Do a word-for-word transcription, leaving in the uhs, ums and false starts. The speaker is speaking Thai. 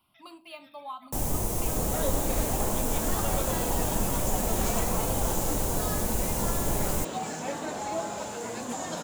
มึงเตรียมตัวมึง